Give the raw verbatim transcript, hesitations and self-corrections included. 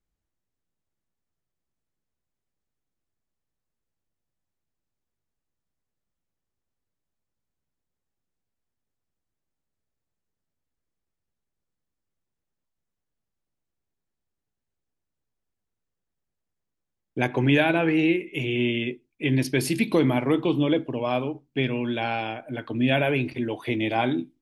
La comida árabe, eh, en específico de Marruecos no la he probado, pero la, la comida árabe en lo general